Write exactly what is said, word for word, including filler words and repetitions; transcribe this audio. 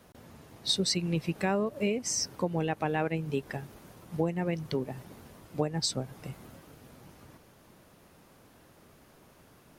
Su significado es, como la palabra indica, buena ventura, buena suerte.